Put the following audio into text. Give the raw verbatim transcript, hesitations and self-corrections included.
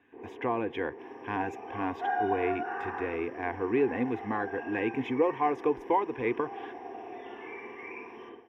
astrologer has passed away today. Uh, her real name was Margaret Lake, and she wrote horoscopes for the paper.